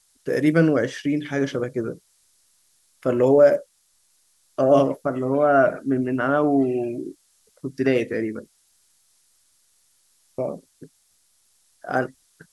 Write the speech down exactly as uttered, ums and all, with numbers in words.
تقريبا وعشرين حاجة شبه كده. فاللي هو اه فاللي هو من من انا و في ابتدائي تقريبا. ف...